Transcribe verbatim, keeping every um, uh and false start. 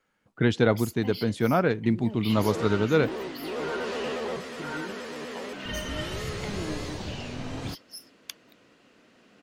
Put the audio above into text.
creșterea vârstei de pensionare, din punctul dumneavoastră de vedere?